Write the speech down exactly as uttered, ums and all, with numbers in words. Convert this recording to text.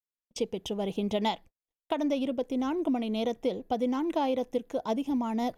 சிகிச்சை பெற்று வருகின்றனர். கடந்த இருபத்தி நான்கு மணி நேரத்தில் பதினான்காயிரத்திற்கு அதிகமான